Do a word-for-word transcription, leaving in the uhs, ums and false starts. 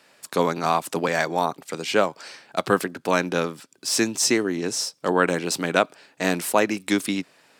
going off the way I want for the show. A perfect blend of sin serious, a word I just made up, and flighty, goofy,